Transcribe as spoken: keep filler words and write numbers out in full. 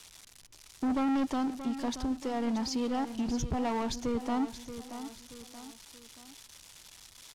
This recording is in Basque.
Uda honetan, ikasturtearen hasiera hiruzpalau asteetan